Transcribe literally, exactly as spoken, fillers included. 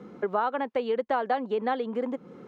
வாகனத்தை எடுத்தால்தான் என்னால் இங்கிருந்து